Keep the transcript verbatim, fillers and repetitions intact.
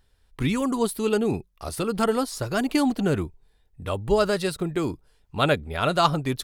Pre owned వస్తువులను అసలు ధరలో సగానికే అమ్ముతున్నారు. డబ్బు ఆదా చేసుకుంటూ మన జ్ఞానదాహం తీర్చుకుంటున్నారు.